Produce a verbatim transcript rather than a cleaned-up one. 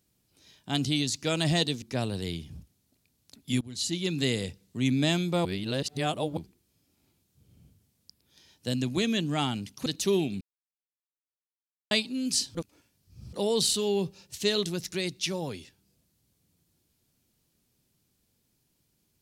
And he is gone ahead of Galilee. You will see him there. Remember, he left out of. Then the women ran to the tomb, frightened, also filled with great joy.